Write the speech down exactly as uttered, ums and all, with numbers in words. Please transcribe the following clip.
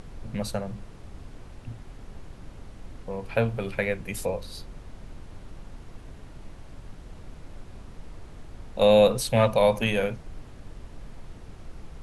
مثلا. بحب الحاجات دي خالص. اه، اسمها تقاطيع.